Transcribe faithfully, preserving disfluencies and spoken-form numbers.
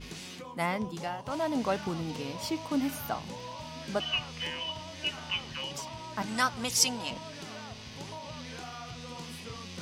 난 네가 떠나는 걸 보는 게 싫곤 했어. But I'm not missing you.